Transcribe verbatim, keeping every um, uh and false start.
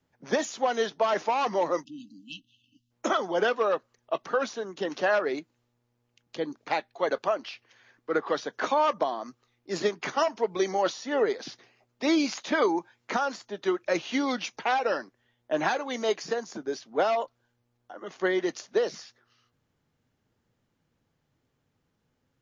This one is by far more M P D. Whatever a person can carry can pack quite a punch. But, of course, a car bomb is incomparably more serious. These two constitute a huge pattern. And how do we make sense of this? Well, I'm afraid it's this.